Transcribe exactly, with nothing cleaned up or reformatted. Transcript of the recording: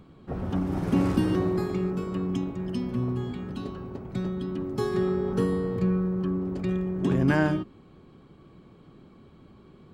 Buena.